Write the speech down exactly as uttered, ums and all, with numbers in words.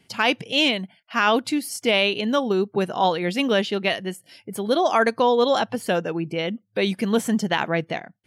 type in how to stay in the loop with All Ears English. You'll get this. It's a little article, a little episode that we did, but you can listen to that right there.